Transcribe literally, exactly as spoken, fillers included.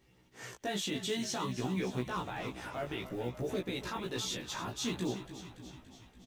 但是真相永远会大白，而美国不会被他们的审查制度